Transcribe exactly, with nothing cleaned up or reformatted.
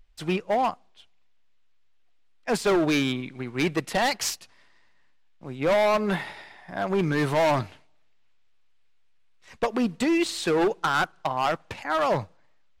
as we ought. And so we, we read the text, we yawn, and we move on. But we do so at our peril.